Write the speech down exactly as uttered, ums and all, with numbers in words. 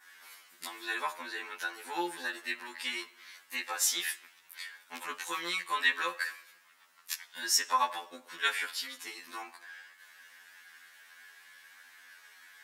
Donc vous allez voir, quand vous allez monter un niveau, vous allez débloquer des passifs. Donc le premier qu'on débloque, euh, c'est par rapport au coût de la furtivité. Donc